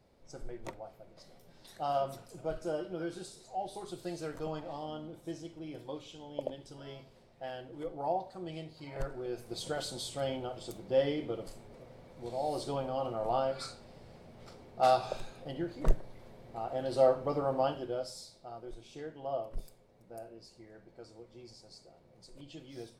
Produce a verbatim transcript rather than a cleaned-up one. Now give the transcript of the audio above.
except maybe my wife, I guess. Um, but uh, you know, there's just all sorts of things that are going on physically, emotionally, mentally, and we're all coming in here with the stress and strain, not just of the day, but of what all is going on in our lives. Uh, and you're here. Uh, and as our brother reminded us, uh, there's a shared love that is here because of what Jesus has done. And so each of you has